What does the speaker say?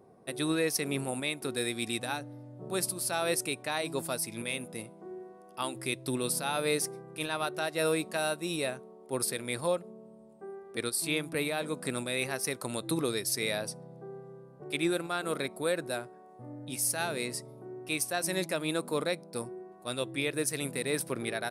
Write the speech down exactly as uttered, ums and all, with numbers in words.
Me ayudes en mis momentos de debilidad, pues tú sabes que caigo fácilmente. Aunque tú lo sabes que en la batalla doy cada día por ser mejor, pero siempre hay algo que no me deja ser como tú lo deseas. Querido hermano, recuerda y sabes que estás en el camino correcto cuando pierdes el interés por mirar